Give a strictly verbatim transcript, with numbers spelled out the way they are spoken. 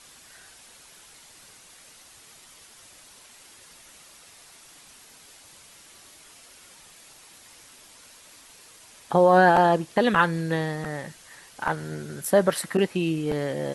هو بيتكلم عن عن سايبر سيكيورتي